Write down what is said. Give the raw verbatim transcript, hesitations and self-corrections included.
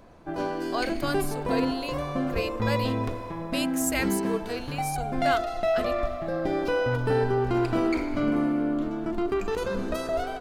अर्थोन सुकयल्ली cranberry, big Sam's गोठयल्लीं सुंगटां आनी